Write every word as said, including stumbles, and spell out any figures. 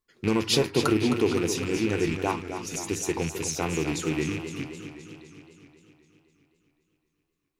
Non ho certo creduto che la signorina Verità si stesse confessando dei suoi delitti.